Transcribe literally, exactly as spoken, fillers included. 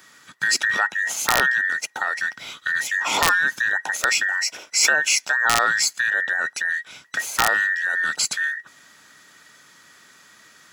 Mister Lucky failed in this project, and if you hire theatre professionals, search the Rose Theatre Directory to find your next team.